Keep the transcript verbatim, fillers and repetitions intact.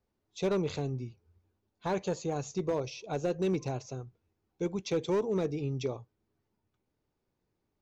چرا میخندی؟ هر کسی هستی باش، ازت نمیترسم. بگو چطور اومدی اینجا؟